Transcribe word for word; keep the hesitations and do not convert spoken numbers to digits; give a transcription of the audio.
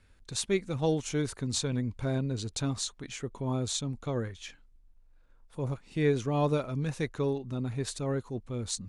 To speak the whole truth concerning Pen is a task which requires some courage, for he is rather a mythical than a historical person.